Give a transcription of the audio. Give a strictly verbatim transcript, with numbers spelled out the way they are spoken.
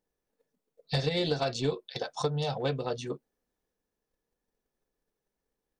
R L Radio est la première web radio.